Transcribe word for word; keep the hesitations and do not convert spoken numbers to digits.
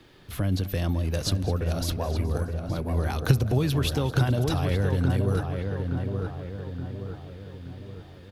friends and family that supported us while we were while we were out, because the boys were still kind of tired and they were